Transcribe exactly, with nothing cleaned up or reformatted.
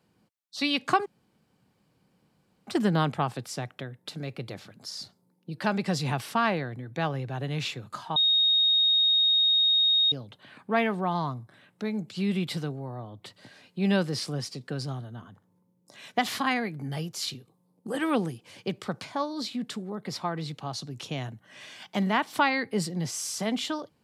So you come to the nonprofit sector to make a difference. You come because you have fire in your belly about an issue, a cause, right or wrong, bring beauty to the world. You know this list, it goes on and on. That fire ignites you. Literally, it propels you to work as hard as you possibly can. And that fire is an essential